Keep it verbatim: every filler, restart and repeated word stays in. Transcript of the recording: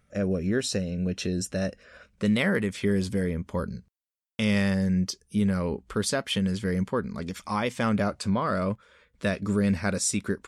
at what you're saying, which is that the narrative here is very important. And, you know, perception is very important. Like if I found out tomorrow that Grin had a secret